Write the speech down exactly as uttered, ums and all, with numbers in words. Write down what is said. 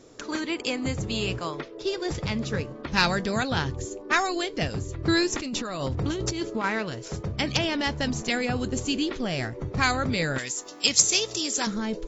Included in this vehicle: keyless entry, power door locks, power windows, cruise control, Bluetooth wireless, an A M F M stereo with a C D player, power mirrors. If safety is a high